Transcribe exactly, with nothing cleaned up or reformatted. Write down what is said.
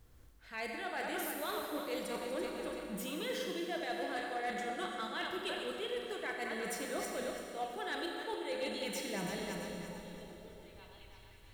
হায়দ্রাবাদে সোয়াঙ্ক হোটেল যখন জিমের সুবিধা ব্যবহার করার জন্য আমার থেকে অতিরিক্ত টাকা নিয়েছিল, তখন আমি খুব রেগে গিয়েছিলাম।